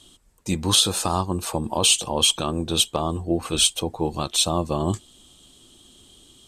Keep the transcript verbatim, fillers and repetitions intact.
Die Busse fahren vom Ostausgang des Bahnhofes Tokorozawa.